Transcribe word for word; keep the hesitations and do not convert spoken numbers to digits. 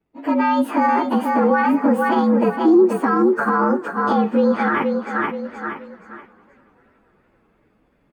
Recognize her as the one who sang the theme song called Every Heart.